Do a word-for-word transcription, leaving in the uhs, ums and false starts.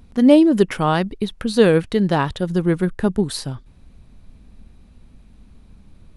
The name of the tribe is preserved in that of the river Kabusa.